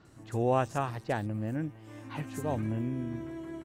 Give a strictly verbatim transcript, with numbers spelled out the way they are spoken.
좋아서 하지 않으면은 할 수가 없는